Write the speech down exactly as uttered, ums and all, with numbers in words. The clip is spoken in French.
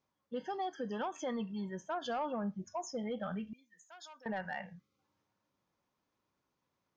Les fenêtres de l'ancienne église Saint-Georges ont été transférées dans l'église Saint-Jean de Laval.